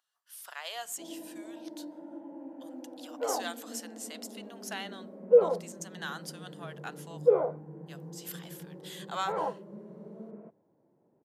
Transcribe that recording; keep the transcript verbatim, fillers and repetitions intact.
freier sich fühlt. Und ja, es soll einfach so eine Selbstfindung sein und nach diesen Seminaren soll man halt einfach ja, sich frei fühlen. Aber